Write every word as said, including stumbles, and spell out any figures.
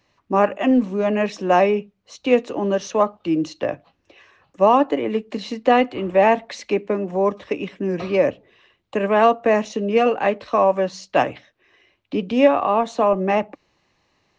maar inwoners ly steeds onder swakdienste. Water, elektrisiteit en werkskepping word geïgnoreer, terwyl personeeluitgawes styg. Die D A sal map